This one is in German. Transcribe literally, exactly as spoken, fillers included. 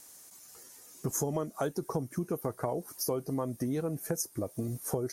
Bevor man alte Computer verkauft, sollte man deren Festplatten vollständig